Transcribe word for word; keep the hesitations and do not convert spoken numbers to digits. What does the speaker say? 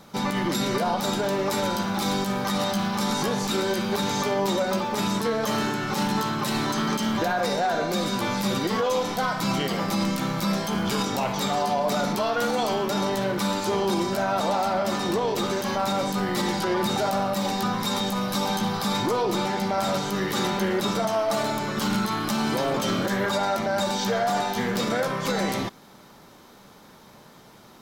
You to the operator, sister control and control. Daddy had an interest in the old cotton gin, just watching all that money rolling in. So now I'm rolling my sweet baby doll, rolling my sweet baby doll. Gonna lay around that shack to the metal train.